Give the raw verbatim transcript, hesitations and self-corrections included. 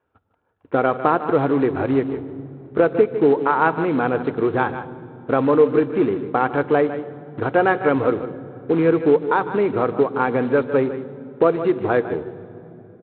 तर पात्रहरूले भरिएको प्रत्येकको आआफ्नै मानसिक रुझान र मनोवृत्तिले पाठकलाई घटनाक्रमहरू उनीहरूको आफ्नै घरको आँगन जस्तै परिचित भएको